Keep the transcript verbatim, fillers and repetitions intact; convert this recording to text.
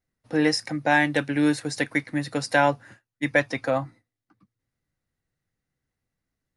Bliss combined the blues with the Greek musical style rebetiko.